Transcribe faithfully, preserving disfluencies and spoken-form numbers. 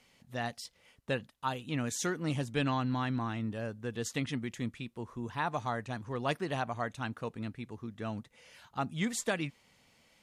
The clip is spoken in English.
that that I, you know, it certainly has been on my mind, uh, the distinction between people who have a hard time, who are likely to have a hard time coping, and people who don't. Um, you've studied